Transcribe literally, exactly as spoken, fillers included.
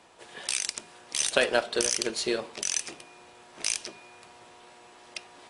It's tight enough to that you can seal.